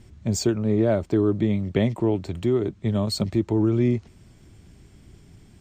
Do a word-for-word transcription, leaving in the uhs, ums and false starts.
And certainly, yeah, if they were being bankrolled to do it, you know, some people really